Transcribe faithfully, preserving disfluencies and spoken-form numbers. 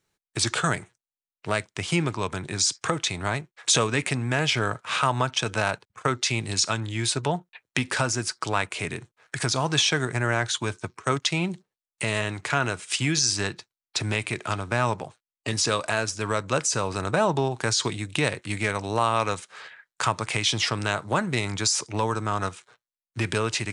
is occurring. Like the hemoglobin is protein, right? So they can measure how much of that protein is unusable because it's glycated. Because all the sugar interacts with the protein and kind of fuses it to make it unavailable. And so as the red blood cell is unavailable, guess what you get? You get a lot of complications from that. One being just lowered amount of the ability to